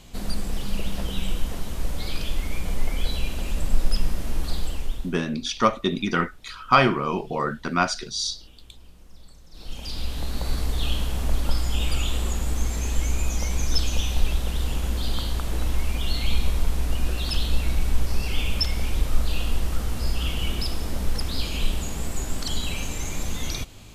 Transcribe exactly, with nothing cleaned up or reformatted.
been struck in either Cairo or Damascus.